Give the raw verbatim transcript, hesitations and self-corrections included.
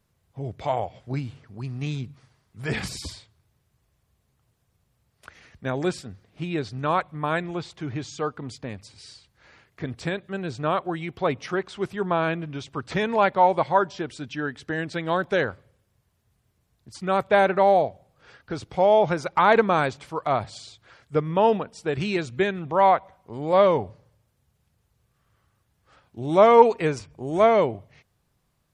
Oh, Paul, we, we need this. Now listen, he is not mindless to his circumstances. Contentment is not where you play tricks with your mind and just pretend like all the hardships that you're experiencing aren't there. It's not that at all. Because Paul has itemized for us the moments that he has been brought low. Low is low.